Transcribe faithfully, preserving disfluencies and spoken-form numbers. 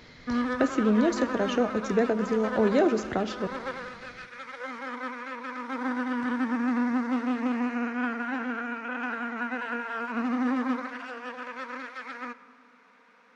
Спасибо, у меня все хорошо. У тебя как дела? Ой, я уже спрашивала.